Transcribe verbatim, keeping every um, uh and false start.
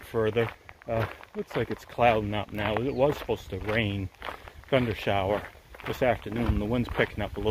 further. Uh, looks like it's clouding up now. It was supposed to rain, thunder shower this afternoon. The wind's picking up a little.